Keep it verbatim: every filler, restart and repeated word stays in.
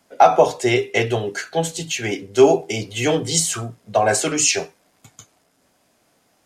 apporté est donc constitué d'eau et d'ions dissous dans la solution.